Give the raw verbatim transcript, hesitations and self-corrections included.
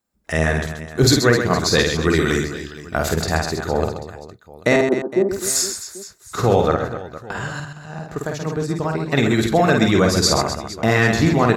And it was a great conversation, really, really uh, fantastic caller. And it's caller, uh, professional busybody. Anyway, he was born in the U S S R, and he wanted